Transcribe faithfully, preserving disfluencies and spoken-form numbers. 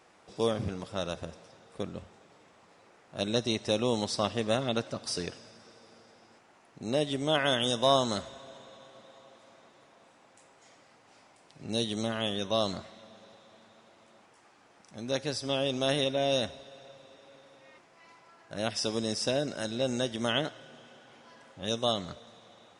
وقوع في المخالفات كله التي تلوم صاحبها على التقصير. نجمع عظامه نجمع عظامه عندك إسماعيل، ما هي الآية؟ أيحسب الإنسان أن لن نجمع عظامه؟